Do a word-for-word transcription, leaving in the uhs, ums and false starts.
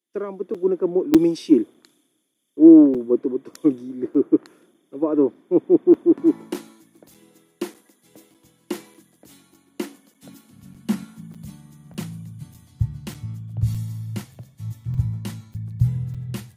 Terang betul gunakan mode Lumen Shield. Oh, betul-betul gila. Nampak tu?